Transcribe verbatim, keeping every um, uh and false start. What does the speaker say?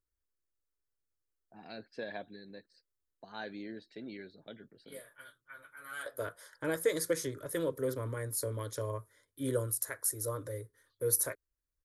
I'd say happening in the next five years, ten years, one hundred percent. Yeah, and, and, and I like that. And I think especially, I think what blows my mind so much are Elon's taxis, aren't they? Those tax